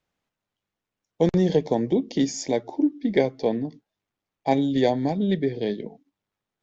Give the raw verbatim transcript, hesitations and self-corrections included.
Oni rekondukis la kulpigaton al lia malliberejo.